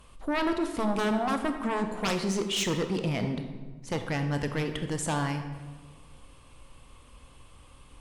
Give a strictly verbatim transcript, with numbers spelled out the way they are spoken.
"Poor little finger never grew quite as it should at the end," said Grandmother Great with a sigh.